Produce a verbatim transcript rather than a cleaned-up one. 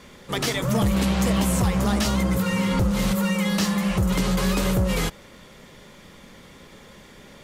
I get it right, then I'll fight like